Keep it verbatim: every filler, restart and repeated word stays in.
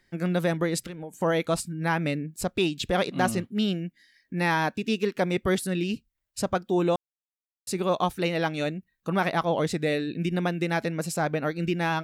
hanggang November is stream for a cause namin sa page. Pero it doesn't mm. mean na titigil kami personally sa pagtulong. Siguro offline na lang yun. Kung maki ako or si Del, hindi naman din natin masasabi or hindi na